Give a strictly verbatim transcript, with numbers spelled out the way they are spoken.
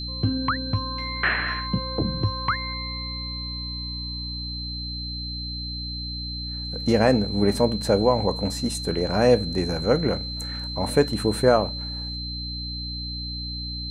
Irène, vous voulez sans doute savoir en quoi consistent les rêves des aveugles. En fait, il faut faire